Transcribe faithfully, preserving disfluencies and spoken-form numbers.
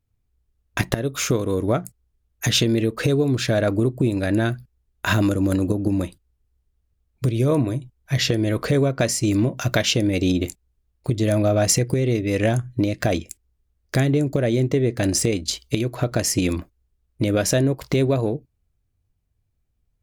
atarikushororwa ashemereire kuheebwa omushaara gurikwingana aha murimo nigwo gumwe. Buri omwe ashemereire kuheebwa akasiimo akashemereire kugira ngu abaase kwereeberera n'eka ye. Kandi enkora y'entebeekanisa egi ey'okuha akasiimo neebaasa n'okuteebwaho